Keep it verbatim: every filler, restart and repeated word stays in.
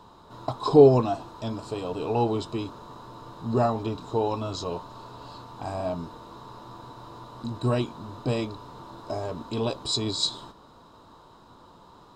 a corner in the field. It'll always be rounded corners or um, great big um, ellipses